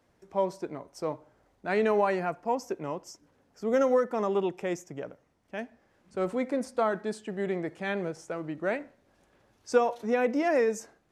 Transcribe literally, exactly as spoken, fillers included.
post-it notes. So now you know why you have post-it notes, because we're going to work on a little case together. Okay? So if we can start distributing the canvas, that would be great. So the idea is